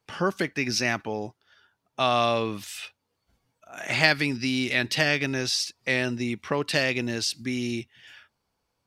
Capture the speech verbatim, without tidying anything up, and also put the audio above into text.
perfect example of having the antagonist and the protagonist be